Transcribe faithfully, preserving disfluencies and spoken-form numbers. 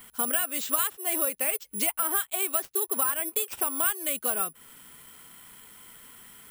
हमरा विश्वास नहि होइत अछि जे अहाँ एहि वस्तुक वारंटीक सम्मान नहि करब।